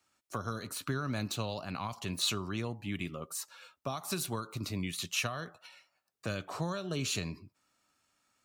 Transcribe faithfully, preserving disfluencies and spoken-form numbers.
For her experimental and often surreal beauty looks, Box's work continues to chart the correlation